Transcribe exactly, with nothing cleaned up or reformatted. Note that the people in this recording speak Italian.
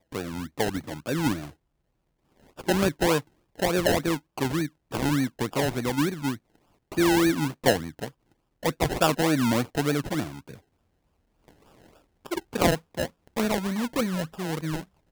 per un po' di compagnia. Scommetto che avevate così tante cose da dirvi che il tonito è passato il nostro telefonante. Purtroppo era venuto il mio turno